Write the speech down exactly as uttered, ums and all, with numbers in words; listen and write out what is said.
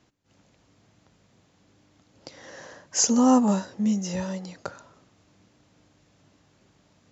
слава медяник